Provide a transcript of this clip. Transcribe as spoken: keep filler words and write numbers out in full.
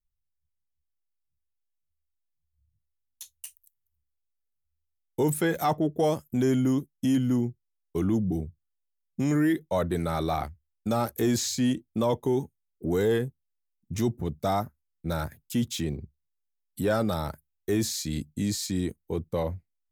Ofe akwụkwọ n'elu ilu olugbo, nri ọdịnala na-esi n'ọkụ wee jupụta na kichin ya na-esi isi ụtọ.